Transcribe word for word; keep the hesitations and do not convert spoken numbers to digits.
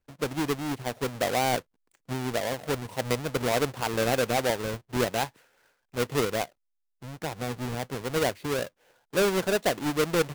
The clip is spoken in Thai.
ดับเบิลยู ดับเบิลยู อี ไทยคนแบบว่ามีแบบว่าคนคอมเมนต์กันเป็นร้อยเป็นพันเลยนะเดี๋ยวนะบอกเลยเดือดนะในเพจอะกลับมาจริงครับผมก็ไม่อยากเชื่อแล้ววันนี้เขาจะจัดอีเวนต์เดิน